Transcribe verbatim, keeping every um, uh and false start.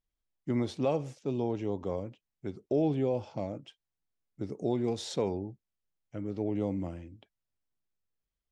You must love the Lord your God with all your heart, with all your soul, and with all your mind.